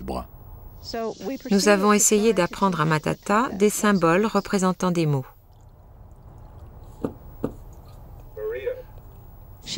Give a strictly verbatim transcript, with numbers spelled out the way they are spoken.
Nous avons essayé d'apprendre à Matata des symboles représentant des mots.